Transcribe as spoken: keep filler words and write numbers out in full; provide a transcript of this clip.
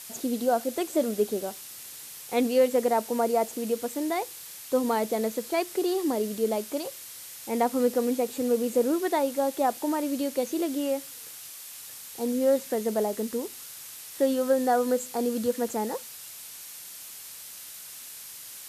आज की वीडियो आखिर तक ज़रूर देखिएगा। एंड व्यूअर्स, अगर आपको हमारी आज की वीडियो पसंद आए तो हमारा चैनल सब्सक्राइब करिए, हमारी वीडियो लाइक करें एंड आप हमें कमेंट सेक्शन में भी ज़रूर बताइएगा कि आपको हमारी वीडियो कैसी लगी है। And viewers, press the bell icon to so you will never miss any video of my channel.